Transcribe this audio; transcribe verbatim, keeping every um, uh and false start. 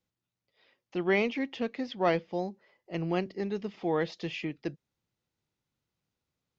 The ranger took his rifle and went into the forest to shoot the bear.